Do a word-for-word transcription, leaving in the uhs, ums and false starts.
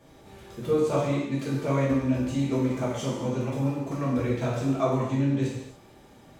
بتوصفي نتنتوين من ننتي لو ميكابسون قدر نقوم كلهم بريتاتن أورجين دس